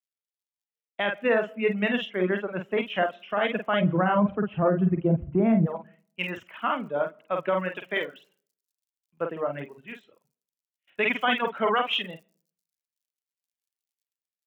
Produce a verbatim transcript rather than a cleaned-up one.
At this, the administrators and the satraps tried to find grounds for charges against Daniel in his conduct of government affairs, but they were unable to do so. They could find no corruption in,